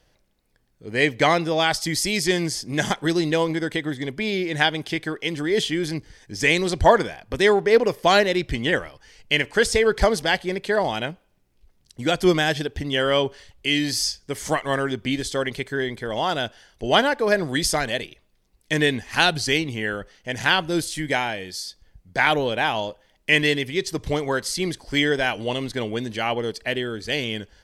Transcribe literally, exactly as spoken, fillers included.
They've gone to the last two seasons not really knowing who their kicker is going to be and having kicker injury issues, and Zane was a part of that. But they were able to find Eddie Piñeiro. And if Chris Tabor comes back into Carolina, you have to imagine that Piñeiro is the front runner to be the starting kicker in Carolina. But why not go ahead and re-sign Eddie and then have Zane here and have those two guys battle it out? And then if you get to the point where it seems clear that one of them is going to win the job, whether it's Eddie or Zane,